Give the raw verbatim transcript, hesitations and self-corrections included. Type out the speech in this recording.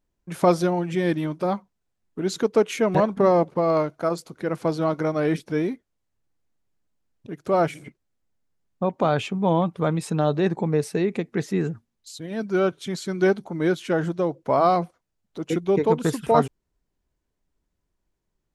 de fazer um dinheirinho, tá? Por isso que eu tô te chamando pra, pra caso tu queira fazer uma grana extra aí. O que que tu acha? Opa, acho bom. Tu vai me ensinar desde o começo aí, o que é que precisa? O Sim, eu te ensino desde o começo, te ajuda a upar, eu te que, dou que é que eu todo o preciso suporte. fazer?